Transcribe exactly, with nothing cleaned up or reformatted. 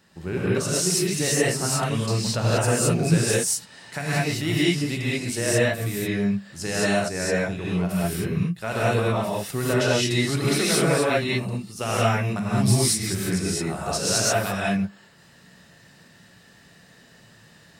will. Das ist sehr interessant und unterhaltsam umgesetzt. Kann ich wirklich, wirklich sehr empfehlen. Sehr, sehr, sehr gelungener Film. Gerade wenn man auf Thriller steht, würde ich sogar so weit gehen und sagen, man muss diese Filme sehen. Das ist einfach ein